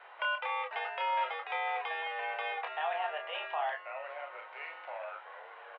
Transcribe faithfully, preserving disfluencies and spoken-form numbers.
Now we have the D part. Now we have the D part.